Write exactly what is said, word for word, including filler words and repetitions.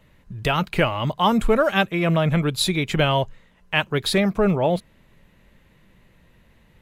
dot com, on Twitter at A M nine hundred C H M L, at Rick Samprin. We're all